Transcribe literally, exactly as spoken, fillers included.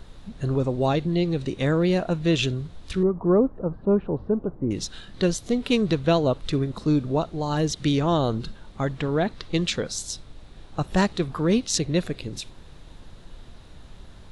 And with a widening of the area of vision through a growth of social sympathies, does thinking develop to include what lies beyond our direct interests, a fact of great significance